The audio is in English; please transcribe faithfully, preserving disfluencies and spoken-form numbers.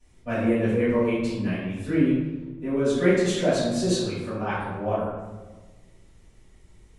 By the end of April eighteen ninety-three, there was great distress in Sicily for lack of water.